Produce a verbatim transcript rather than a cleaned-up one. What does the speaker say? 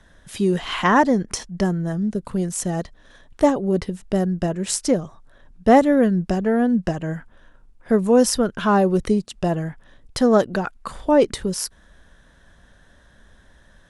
If you hadn't done them, the queen said, that would have been better still. Better and better and better. Her voice went high with each better, till it got quite to a...